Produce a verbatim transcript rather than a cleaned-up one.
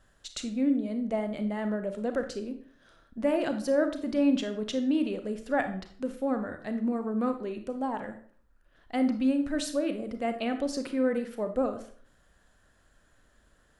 to union, then enamored of liberty, they observed the danger which immediately threatened the former and more remotely the latter, and being persuaded that ample security for both